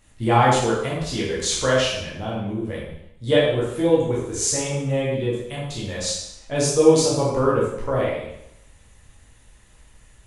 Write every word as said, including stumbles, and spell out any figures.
The eyes were empty of expression and unmoving, yet were filled with the same negative emptiness as those of a bird of prey.